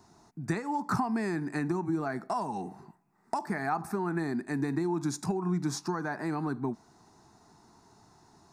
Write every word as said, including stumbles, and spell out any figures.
they will come in and they'll be like, oh, okay, I'm filling in. And then they will just totally destroy that aim. I'm like, but